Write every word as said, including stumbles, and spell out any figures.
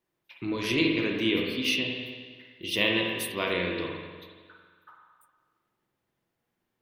Možje gradijo hiše, žene ustvarjajo dom.